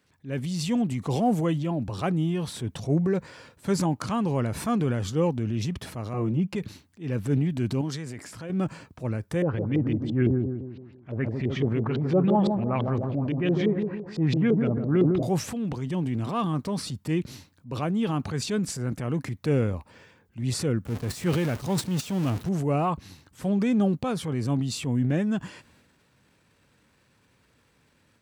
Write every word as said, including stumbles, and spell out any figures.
La vision du grand voyant Branir se trouble, faisant craindre la fin de l'âge d'or de l'Égypte pharaonique et la venue de dangers extrêmes pour la terre aimée des dieux. Avec ses cheveux grisonnants, son large front dégagé, ses yeux d'un bleu profond brillant d'une rare intensité, Branir impressionne ses interlocuteurs. Lui seul peut assurer la transmission d'un pouvoir fondé non pas sur les ambitions humaines,